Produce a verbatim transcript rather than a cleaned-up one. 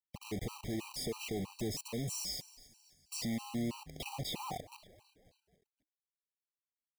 complete social distance to catch up.